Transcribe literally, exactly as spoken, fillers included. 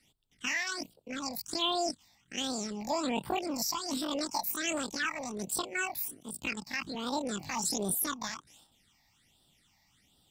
Hi, my name's Terry. I am doing a recording to show you how to make it sound like Alvin and the Chipmunks. It's probably copyrighted, and I probably shouldn't have said that.